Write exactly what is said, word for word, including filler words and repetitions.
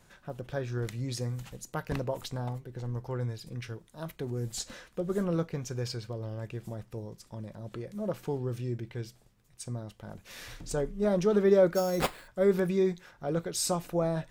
had the pleasure of using. It's back in the box now because I'm recording this intro afterwards, but we're going to look into this as well and I'll give my thoughts on it, albeit not a full review because it's a mouse pad. So yeah, enjoy the video guide. Overview, I look at software,